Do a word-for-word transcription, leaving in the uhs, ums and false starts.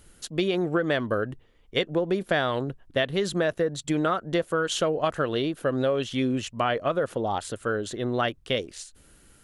being remembered, it will be found that his methods do not differ so utterly from those used by other philosophers in like case.